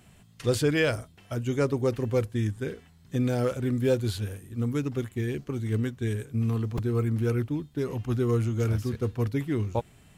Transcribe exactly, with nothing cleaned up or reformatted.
La Serie A ha giocato quattro partite e ne ha rinviate sei. Non vedo perché praticamente non le poteva rinviare tutte o poteva giocare ah, tutte sì. a porte chiuse.